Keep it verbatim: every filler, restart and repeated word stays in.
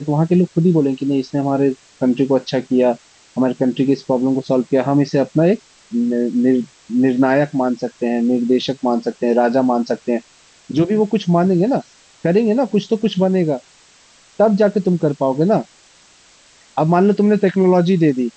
तो वहां के लोग खुद ही बोलेंगे कि नहीं, इसने हमारे कंट्री को अच्छा किया, हमारे कंट्री की इस प्रॉब्लम को सॉल्व किया, हम इसे अपना एक नि- निर, निर्णायक मान सकते हैं, निर्देशक मान सकते हैं, राजा मान सकते हैं। जो भी वो कुछ मानेंगे ना, करेंगे ना, कुछ तो कुछ बनेगा, तब जाके तुम कर पाओगे ना। अब मान लो तुमने टेक्नोलॉजी दे दी,